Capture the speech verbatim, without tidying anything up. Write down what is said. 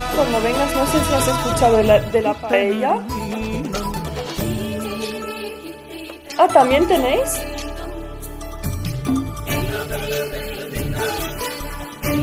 Cuando vengas, no sé si has escuchado de la, de la paella. Ah, ¿también tenéis?